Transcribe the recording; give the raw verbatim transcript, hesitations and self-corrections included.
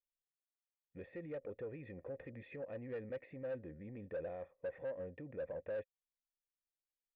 Le C E L I A P autorise une contribution annuelle maximale de huit mille dollars, offrant un double avantage.